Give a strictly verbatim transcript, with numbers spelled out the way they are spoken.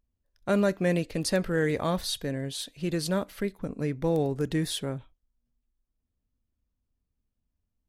Unlike many contemporary off-spinners, he does not frequently bowl the doosra.